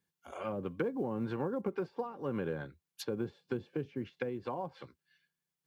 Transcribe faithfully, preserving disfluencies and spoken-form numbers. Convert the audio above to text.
uh, the big ones, and we're going to put the slot limit in. So this, this fishery stays awesome.